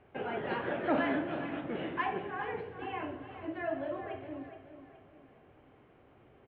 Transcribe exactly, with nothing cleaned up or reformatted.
Like that. But I can understand if they're a little bit confused.